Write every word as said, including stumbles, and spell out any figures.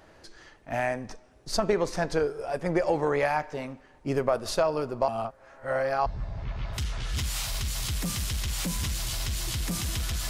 And some people tend to, I think they're overreacting, either by the seller, the buyer, or